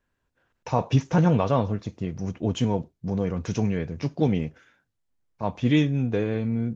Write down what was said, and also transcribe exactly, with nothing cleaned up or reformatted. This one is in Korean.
다 비슷한 향 나잖아, 솔직히. 무, 오징어, 문어 이런 두 종류 애들. 쭈꾸미. 다 비린내,